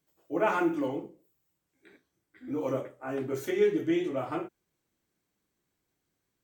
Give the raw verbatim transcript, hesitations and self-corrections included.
oder Handlung oder ein Befehl, Gebet oder Handlung